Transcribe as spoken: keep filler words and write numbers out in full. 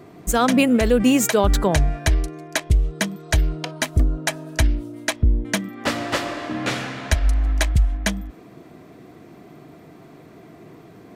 zambian melodies dot com